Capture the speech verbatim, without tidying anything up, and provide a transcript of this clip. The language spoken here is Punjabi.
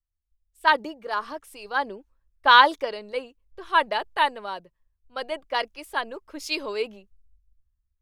ਸਾਡੀ ਗ੍ਰਾਹਕ ਸੇਵਾ ਨੂੰ ਕਾਲ ਕਰਨ ਲਈ ਤੁਹਾਡਾ ਧੰਨਵਾਦ। ਮਦਦ ਕਰਕੇ ਸਾਨੂੰ ਖੁਸ਼ੀ ਹੋਵੇਗੀ।